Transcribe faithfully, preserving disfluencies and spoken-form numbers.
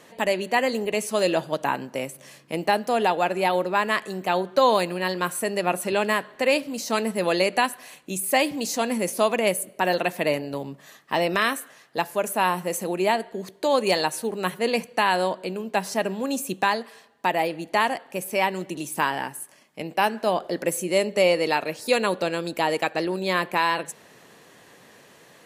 para evitar el ingreso de los votantes. En tanto, la Guardia Urbana incautó en un almacén de Barcelona tres millones de boletas y seis millones de sobres para el referéndum. Además, las fuerzas de seguridad custodian las urnas del Estado en un taller municipal para evitar que sean utilizadas. En tanto, el presidente de la región autonómica de Cataluña, Carles